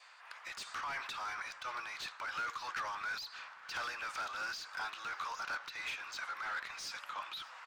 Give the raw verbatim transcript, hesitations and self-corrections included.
Its prime time is dominated by local dramas, telenovelas, and local adaptations of American sitcoms.